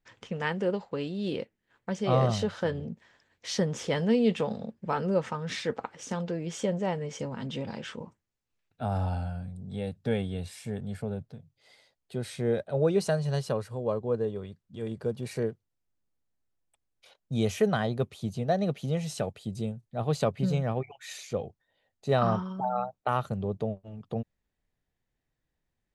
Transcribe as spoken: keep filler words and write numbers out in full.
挺难得的回忆，而且也是啊，是很省钱的一种玩乐方式吧，相对于现在那些玩具来说。啊，也对，也是你说的对，就是呃我又想起来小时候玩过的有一有一个，就是也是拿一个皮筋，但那个皮筋是小皮筋，然后小皮筋，嗯然后用手这样搭啊，搭很多东东。